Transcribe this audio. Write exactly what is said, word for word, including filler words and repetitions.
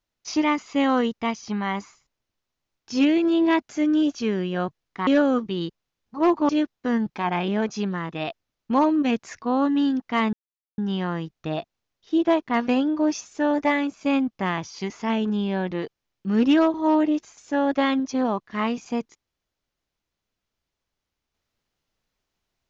知らせをいたします。じゅうにがつにじゅうよっか火曜日、ごごじゅっぷんからよじまで、紋別公民館において、日高弁護士相談センター主催による無料法律相談所を開設